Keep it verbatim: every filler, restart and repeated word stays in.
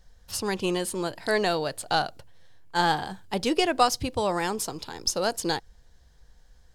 Officer Martinez and let her know what's up. Uh, I do get to boss people around sometimes, so that's nice.